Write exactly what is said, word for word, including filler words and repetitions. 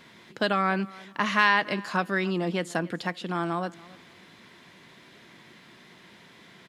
Put on a hat and covering, you know, he had sun protection on, all that.